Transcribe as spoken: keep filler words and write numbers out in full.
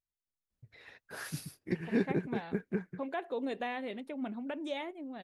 Phong cách mà phong cách của người ta thì nói chung mình không đánh giá, nhưng mà